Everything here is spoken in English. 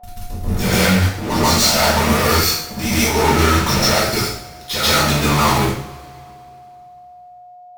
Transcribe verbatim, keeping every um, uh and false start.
When once back on Earth, the order contracted, jammed in the mountain.